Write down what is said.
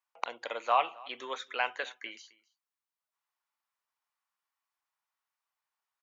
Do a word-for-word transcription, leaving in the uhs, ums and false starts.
entresòl i dues plantes pis.